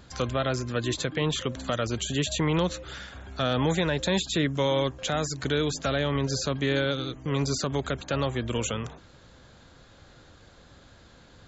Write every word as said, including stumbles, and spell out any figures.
To dwa razy dwadzieścia pięć lub dwa razy trzydzieści minut. Mówię najczęściej, bo czas gry ustalają między, sobie, między sobą kapitanowie drużyn.